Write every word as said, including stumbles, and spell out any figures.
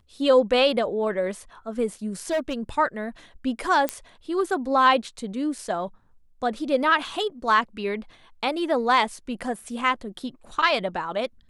He obeyed the orders of his usurping partner because he was obliged to do so, but he did not hate Blackbeard any the less because he had to keep quiet about it.